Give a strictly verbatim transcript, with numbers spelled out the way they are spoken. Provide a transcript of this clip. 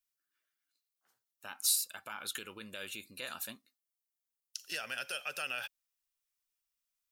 that's about as good a window as you can get, I think. Yeah, I mean, I don't, I don't know